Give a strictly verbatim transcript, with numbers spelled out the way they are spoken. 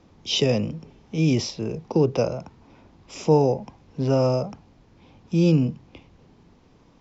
is good for the